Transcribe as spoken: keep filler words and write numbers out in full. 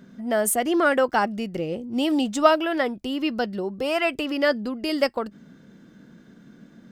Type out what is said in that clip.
ಅದ್ನ ಸರಿ ಮಾಡೋಕ್ ಆಗ್ದಿದ್ರೆ ನೀವ್ ನಿಜ್ವಾಗ್ಲೂ ನನ್ ಟಿವಿ ಬದ್ಲು ಬೇರೆ ಟಿವಿನ ದುಡ್ಡಿಲ್ದೇ ಕೊಡ್ತೀರಾ?